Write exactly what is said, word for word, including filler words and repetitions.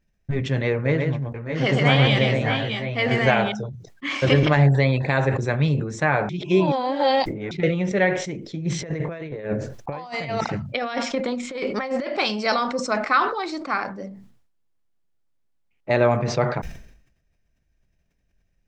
Rio de Janeiro mesmo? Fazendo uma Resenha, resenha. resenha, resenha. Exato. Fazendo uma resenha em casa com os amigos, sabe? E Uhum. que cheirinho será que se, que se adequaria? Qual a Olha, eu, essência? eu acho que tem que ser. Mas depende, ela é uma pessoa calma ou agitada? Ela é uma pessoa calma.